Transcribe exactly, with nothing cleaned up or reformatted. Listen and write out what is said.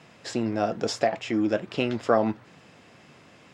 seen the, the statue that it came from.